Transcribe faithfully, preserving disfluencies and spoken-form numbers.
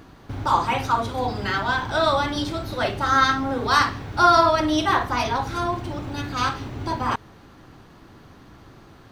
ต่อให้เขาชมนะว่าเออวันนี้ชุดสวยจังหรือว่าเออวันนี้แบบใส่แล้วเข้าชุดนะคะแต่แบบ